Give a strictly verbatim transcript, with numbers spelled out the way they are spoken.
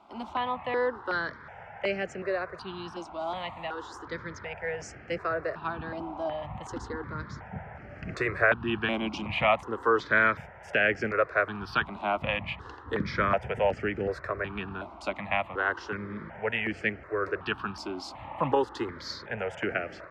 in the final third, but they had some good opportunities as well, and I think that was just the difference maker is they fought a bit harder in the, the six-yard box. The team had the advantage in shots in the first half. Stags ended up having the second half edge in shots with all three goals coming in the second half of action. What do you think were the differences from both teams in those two halves?